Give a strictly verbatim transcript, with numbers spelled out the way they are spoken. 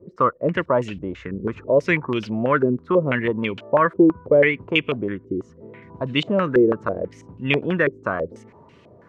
Store Enterprise Edition, which also includes more than two hundred new powerful query capabilities, additional data types, new index types,